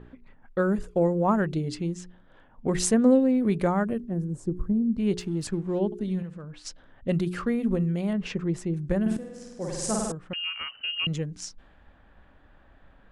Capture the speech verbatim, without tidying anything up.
earth, or water deities, were similarly regarded as the supreme deities who ruled the universe and decreed when man should receive benefits or suffer from vengeance.